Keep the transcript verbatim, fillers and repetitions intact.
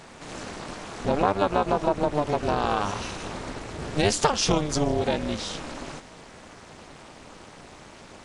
Bla bla bla bla bla bla bla bla bla bla. Ist doch schon so, oder nicht?